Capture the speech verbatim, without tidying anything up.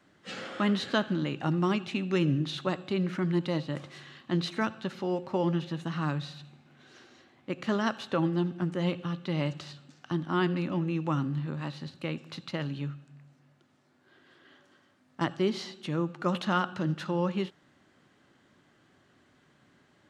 when suddenly a mighty wind swept in from the desert and struck the four corners of the house. It collapsed on them, and they are dead, and I'm the only one who has escaped to tell you." At this, Job got up and tore his